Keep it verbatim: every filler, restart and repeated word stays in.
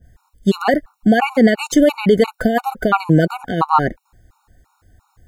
இவர் மறைந்த நகைச்சுவை நடிகர் காதர் கானின் மகன் ஆவார்.